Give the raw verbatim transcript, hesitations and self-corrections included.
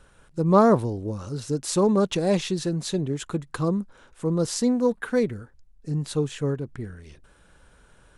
The marvel was that so much ashes and cinders could come from a single crater in so short a period.